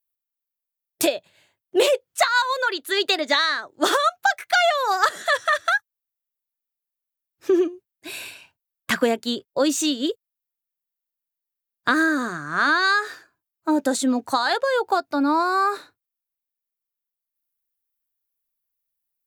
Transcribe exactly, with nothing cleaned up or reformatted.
ってめっちゃ青のりついてるじゃん。わんぱくかよたこ焼きおいしい？ああ、私も買えばよかったな。